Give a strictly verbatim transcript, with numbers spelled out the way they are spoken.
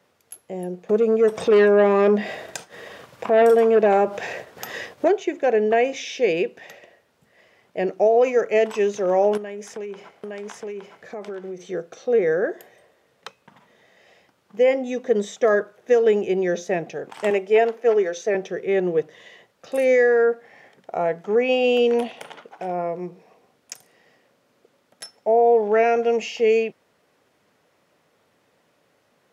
and putting your clear on, piling it up. Once you've got a nice shape and all your edges are all nicely, nicely covered with your clear, then you can start filling in your center. And again, fill your center in with clear, uh, green, um, all random shape.